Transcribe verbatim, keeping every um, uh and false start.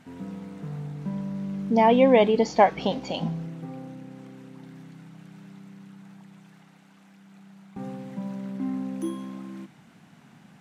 Now you're ready to start painting.